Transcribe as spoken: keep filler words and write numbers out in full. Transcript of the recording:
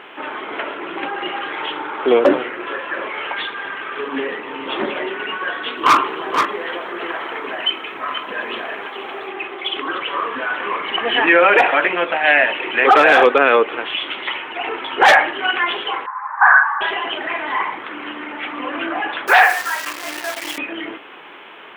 Keluar. Video recording होता है होता है होता है होता है